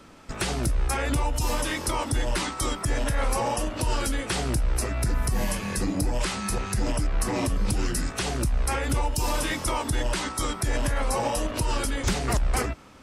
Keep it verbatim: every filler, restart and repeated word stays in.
Ain't no money coming quicker than that whole money. Ain't no money coming quicker than that whole money.